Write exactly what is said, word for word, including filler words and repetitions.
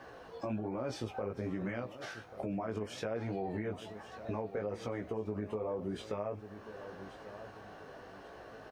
ambulâncias para atendimento, com mais oficiais envolvidos na operação em todo o litoral do estado.